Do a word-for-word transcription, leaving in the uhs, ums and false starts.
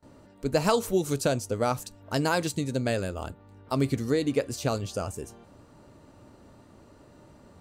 With the health wolf returned to the raft, I now just needed a melee line, and we could really get this challenge started.